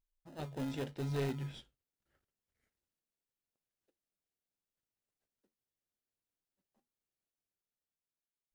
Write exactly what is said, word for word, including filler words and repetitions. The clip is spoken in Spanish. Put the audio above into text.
a conciertos de ellos.